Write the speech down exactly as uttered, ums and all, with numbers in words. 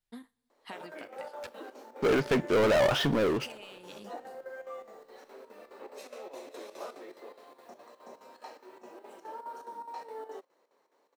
Harry Potter. Perfecto, la base me gusta. Okay.